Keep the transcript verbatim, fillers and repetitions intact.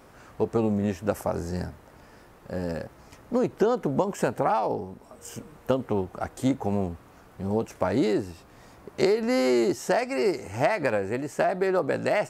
ou pelo ministro da Fazenda. É, no entanto, o Banco Central, tanto aqui como em outros países, ele segue regras, ele sabe, ele obedece